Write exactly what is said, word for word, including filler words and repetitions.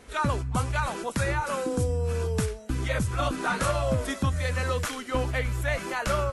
Calo, mangalo, joséalo y explótalo. Si tú tienes lo tuyo, enséñalo.